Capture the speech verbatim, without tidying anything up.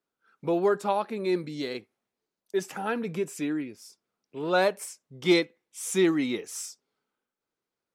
But we're talking N B A. It's time to get serious. Let's get serious.